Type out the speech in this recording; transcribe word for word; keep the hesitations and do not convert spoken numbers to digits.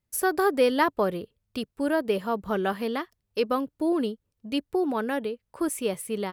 ଔଷଧ ଦେଲା ପରେ ଟିପୁର ଦେହ ଭଲ ହେଲା ଏବଂ ପୁଣି ଦୀପୁ ମନରେ ଖୁସି ଆସିଲା ।